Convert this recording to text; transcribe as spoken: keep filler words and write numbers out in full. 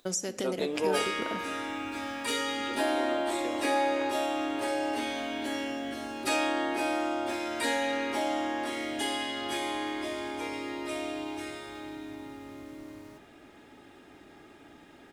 No sé, tendría tengo... que averiguar.